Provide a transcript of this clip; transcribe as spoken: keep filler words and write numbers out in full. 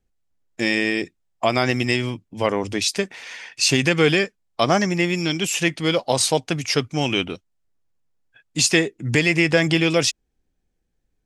Ee, Anneannemin evi var orada işte. Şeyde böyle anneannemin evinin önünde sürekli böyle asfaltta bir çökme oluyordu. İşte belediyeden geliyorlar,